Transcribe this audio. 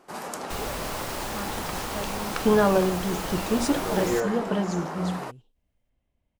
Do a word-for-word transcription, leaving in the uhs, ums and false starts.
Финал Олимпийских игр Россия-Бразилия.